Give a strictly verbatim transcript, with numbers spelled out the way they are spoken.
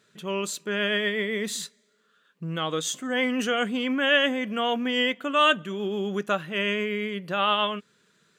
little space. Now the stranger he made no meikle ado with the hay down.